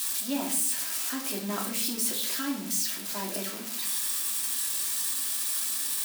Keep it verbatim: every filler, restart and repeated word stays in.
Yes, I could not refuse such kindness, replied Edward.